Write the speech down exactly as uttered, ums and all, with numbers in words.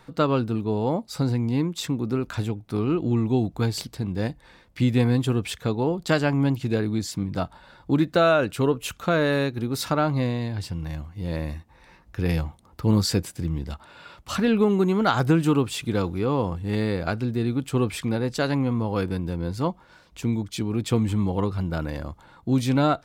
꽃다발 들고 선생님, 친구들, 가족들 울고 웃고 했을 텐데 비대면 졸업식하고 짜장면 기다리고 있습니다. 우리 딸 졸업 축하해 그리고 사랑해 하셨네요. 예, 그래요. 도넛 세트 드립니다. 팔일공구 님은 아들 졸업식이라고요. 예, 아들 데리고 졸업식 날에 짜장면 먹어야 된다면서 중국집으로 점심 먹으러 간다네요. 우진아